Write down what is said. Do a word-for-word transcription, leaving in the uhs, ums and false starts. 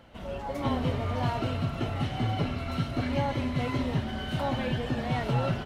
Cái